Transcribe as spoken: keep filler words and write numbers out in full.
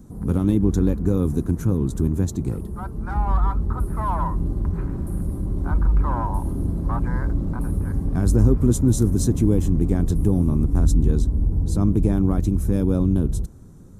but unable to let go of the controls to investigate. But now on control. And control. Roger, understood. As the hopelessness of the situation began to dawn on the passengers, some began writing farewell notes.